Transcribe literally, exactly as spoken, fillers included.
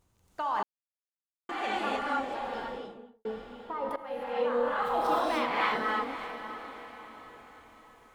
ก่อนเห็นเขาต้องใครจะไปรู้ว่าเขาคิดแบบนั้น